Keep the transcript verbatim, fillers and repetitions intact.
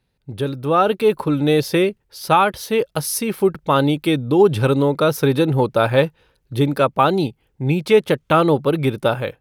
जलद्वार के खुलने से साठ से अस्सी फुट पानी के दो झरनों का सृजन होता है जिनका पानी नीचे चट्टानों पर गिरता है।